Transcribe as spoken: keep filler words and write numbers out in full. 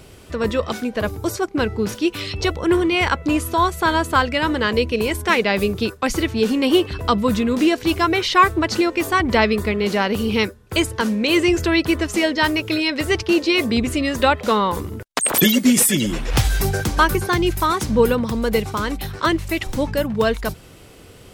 तवज्जो अपनी तरफ उस वक्त मरकूज की जब उन्होंने अपनी सौ साल सालगिरह मनाने के लिए स्काई डाइविंग की। और सिर्फ यही नहीं, अब वो जनूबी अफ्रीका में शार्क मछलियों के साथ डाइविंग करने जा रही हैं। इस अमेजिंग स्टोरी की तफसील जानने के लिए विजिट कीजिए B B C news dot com. B B C Pakistani fast bowler Mohammad Irfan unfit होकर वर्ल्ड कप